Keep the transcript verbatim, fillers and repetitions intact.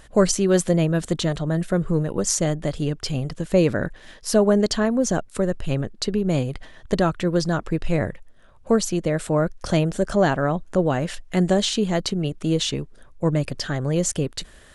Horsey was the name of the gentleman from whom it was said that he obtained the favor, so when the time was up for the payment to be made, the doctor was not prepared. Horsey, therefore, claimed the collateral, the wife, and thus she had to meet the issue, or make a timely escape to